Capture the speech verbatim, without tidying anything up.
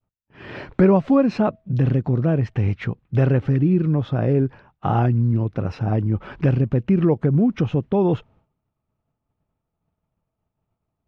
Pero a fuerza de recordar este hecho, de referirnos a él año tras año, de repetir lo que muchos o todos